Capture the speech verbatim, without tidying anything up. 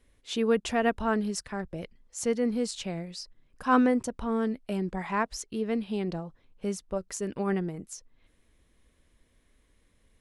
She would tread upon his carpet, sit in his chairs, comment upon, and perhaps even handle his books and ornaments.